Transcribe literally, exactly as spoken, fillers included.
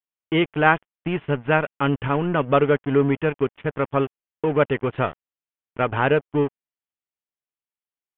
एक लाख तीस हजार अन्ठाउन्न वर्ग किलोमिटरको क्षेत्रफल ओगटेको छ र भारतको